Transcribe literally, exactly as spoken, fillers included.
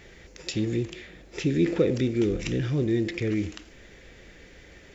T V T V quite bigger what then how do you want to carry